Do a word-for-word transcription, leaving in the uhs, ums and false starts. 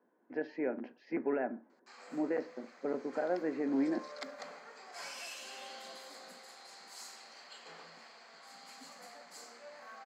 si volem, modestes però tocades de genuïnes.